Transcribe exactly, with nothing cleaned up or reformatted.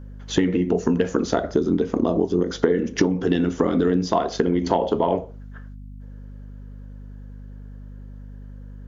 seeing people from different sectors and different levels of experience jumping in and throwing their insights in, and we talked about